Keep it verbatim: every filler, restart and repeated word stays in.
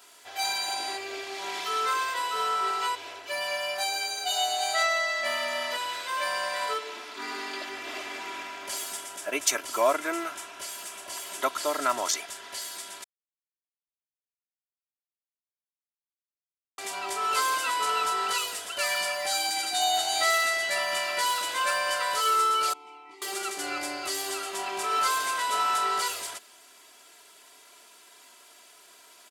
Richard Gordon, Doktor na moři.